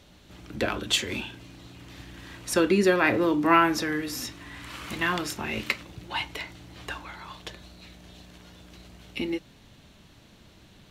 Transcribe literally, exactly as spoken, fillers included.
Dollar Tree. So these are like little bronzers, and I was like, what the world? And it